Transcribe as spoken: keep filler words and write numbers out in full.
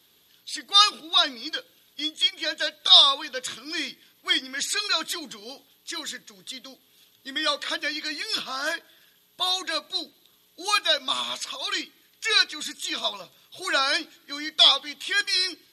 是关乎万民的。因今天在大卫的城内为你们生了救主，就是主基督。你们要看见一个婴孩包着布窝在马槽里，这就是记号了。忽然有一大队天兵